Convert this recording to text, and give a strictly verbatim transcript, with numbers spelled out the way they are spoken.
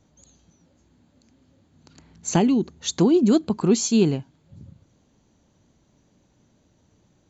салют что идет по карусели